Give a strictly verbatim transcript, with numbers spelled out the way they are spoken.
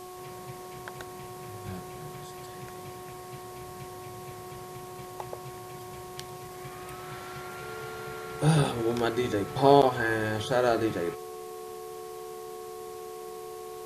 What my D J Paul had, shout out D J